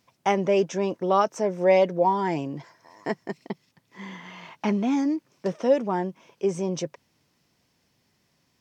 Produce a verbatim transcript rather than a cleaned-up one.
and they drink lots of red wine. And then the third one is in Japan.